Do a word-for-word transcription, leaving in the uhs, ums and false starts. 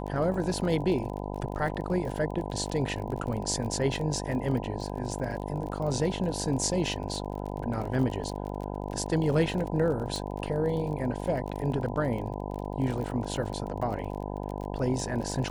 However this may be, the practically effective distinction between sensations and images is that in the causation of sensations, but not of images, the stimulation of nerves carrying an effect into the brain, usually from the surface of the body, plays an essential